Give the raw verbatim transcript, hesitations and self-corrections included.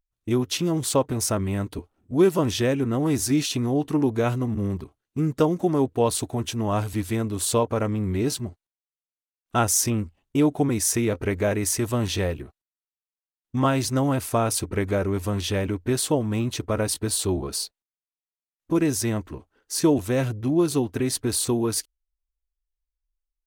Eu tinha um só pensamento: o Evangelho não existe em outro lugar no mundo, então como eu posso continuar vivendo só para mim mesmo? Assim, eu comecei a pregar esse Evangelho. Mas não é fácil pregar o Evangelho pessoalmente para as pessoas. Por exemplo, se houver duas ou três pessoas